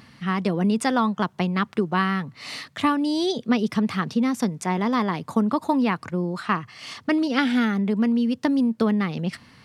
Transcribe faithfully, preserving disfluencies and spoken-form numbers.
นะคะเดี๋ยววันนี้จะลองกลับไปนับดูบ้างคราวนี้มาอีกคำถามที่น่าสนใจและหลายๆคนก็คงอยากรู้ค่ะมันมีอาหารหรือมันมีวิตามินตัวไหนไหมคะ